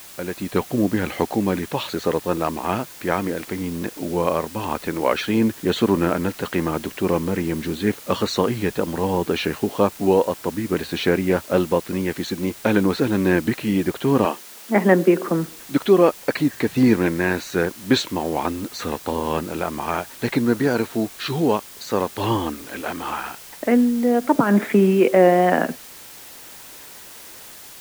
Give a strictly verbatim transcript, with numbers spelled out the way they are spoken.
التي تقوم بها الحكومة لفحص سرطان الأمعاء في عام ألفين وأربعة وعشرين. يسرنا أن نلتقي مع الدكتورة مريم جوزيف، أخصائية أمراض الشيخوخة والطبيبة الاستشارية الباطنية في سيدني. أهلا وسهلا بك دكتورة. أهلا بكم دكتورة. أكيد كثير من الناس بيسمعوا عن سرطان الأمعاء لكن ما بيعرفوا شو هو سرطان الأمعاء. طبعا في